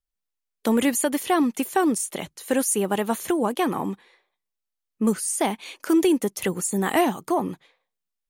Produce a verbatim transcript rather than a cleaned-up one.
De rusade fram till fönstret för att se vad det var frågan om. Musse kunde inte tro sina ögon.